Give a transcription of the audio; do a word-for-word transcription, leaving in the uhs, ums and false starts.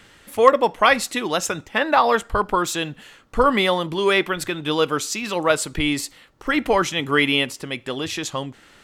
Affordable price, too. Less than ten dollars per person per meal, and Blue Apron's going to deliver seasonal recipes, pre-portioned ingredients to make delicious home.